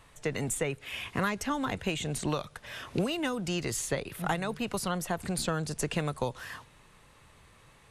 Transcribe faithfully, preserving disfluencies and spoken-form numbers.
and safe. And I tell my patients, look, we know DEET is safe. Mm-hmm. I know people sometimes have concerns it's a chemical.